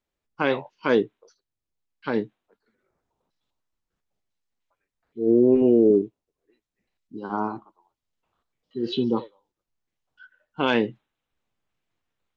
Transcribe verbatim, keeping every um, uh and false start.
はい、はい、はい。おー。いやー、青春だ。はい。